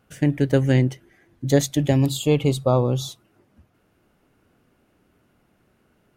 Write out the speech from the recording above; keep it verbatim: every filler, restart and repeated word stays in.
off into the wind just to demonstrate his powers.